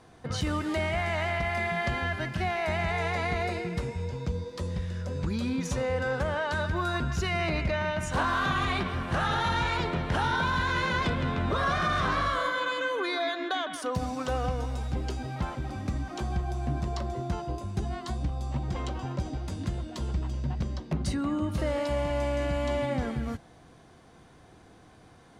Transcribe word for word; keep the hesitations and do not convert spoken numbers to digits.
But you never came. We said love would take us high, high, high. Whoa, we end up so low. Too fast.